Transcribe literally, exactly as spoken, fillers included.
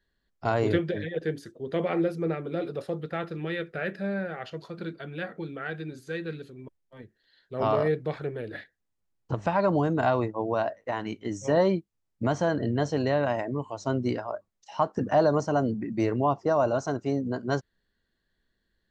ايوه. وتبدا هي تمسك. وطبعا لازم اعمل لها الاضافات بتاعه الميه بتاعتها عشان خاطر الاملاح والمعادن الزايده اللي في الميه لو اه. ميه بحر مالح. طب في حاجه مهمه قوي، هو يعني اه. ازاي مثلا الناس اللي هي هيعملوا خرسان دي هو تحط بآلة مثلا بي- بيرموها فيها، ولا مثلا في ن- ناس